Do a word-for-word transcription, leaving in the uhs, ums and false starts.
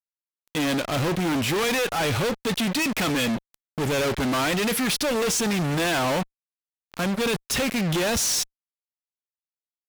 And I hope you enjoyed it. I hope that you did come in with that open mind. And if you're still listening now, I'm going to take a guess